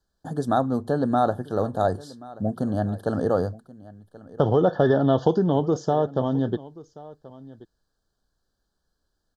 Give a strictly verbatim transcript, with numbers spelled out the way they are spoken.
احجز معاه ونتكلم معاه على فكرة لو انت عايز، ممكن يعني نتكلم، ايه رأيك؟ طب هقول لك حاجة، أنا فاضي النهاردة الساعة تمانية بالليل.